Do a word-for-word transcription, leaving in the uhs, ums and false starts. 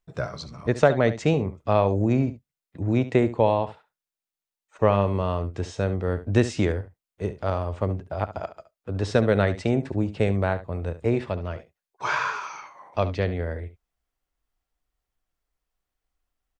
thousand dollars. It's like my team. Uh, we we take off from um, December this year. It, uh, from uh, December nineteenth, we came back on the eighth or ninth wow. of January.